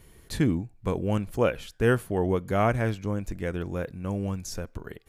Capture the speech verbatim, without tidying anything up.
two, but one flesh. Therefore, what God has joined together, let no one separate.